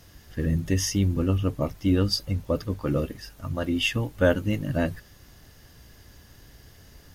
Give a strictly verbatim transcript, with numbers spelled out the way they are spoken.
Diferentes símbolos repartidos en cuatro colores: amarillo, verde y naranja.